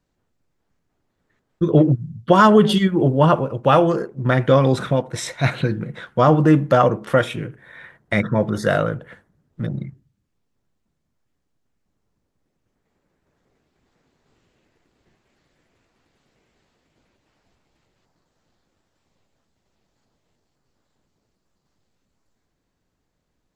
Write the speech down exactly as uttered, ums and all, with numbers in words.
Why would you, why, why would McDonald's come up with a salad menu? Why would they bow to pressure and come up with a salad menu?